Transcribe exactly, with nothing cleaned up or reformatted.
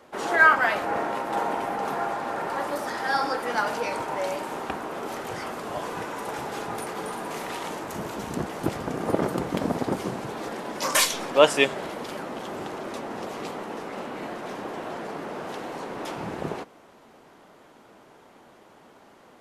Turn on right. It feels hella good out here today. Bless you.